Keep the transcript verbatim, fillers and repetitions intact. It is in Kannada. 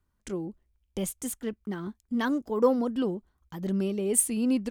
ಡಾಕ್ಟ್ರು ಟೆಸ್ಟ್ ಸ್ಟ್ರಿಪ್‌ನ ನಂಗ್ ಕೊಡೋ ಮೊದ್ಲು ಅದ್ರ್ ಮೇಲೆ ಸೀನಿದ್ರು.